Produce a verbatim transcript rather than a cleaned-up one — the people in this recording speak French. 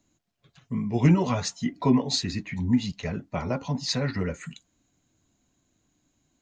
Bruno Rastier commence ses études musicales par l'apprentissage de la flûte.